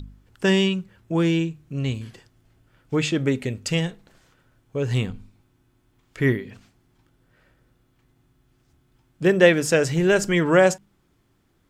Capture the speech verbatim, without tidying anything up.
thing we need. We should be content with Him. Period. Then David says, He lets me rest